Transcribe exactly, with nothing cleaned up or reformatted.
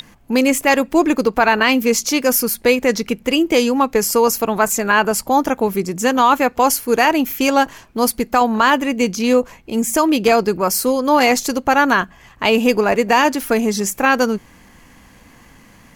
O Ministério Público do Paraná investiga a suspeita de que trinta e uma pessoas foram vacinadas contra a covid dezenove após furarem fila no Hospital Madre de Dio, em São Miguel do Iguaçu, no oeste do Paraná. A irregularidade foi registrada no